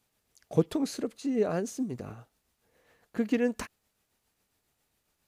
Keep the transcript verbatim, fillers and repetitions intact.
고통스럽지 않습니다. 그 길은 다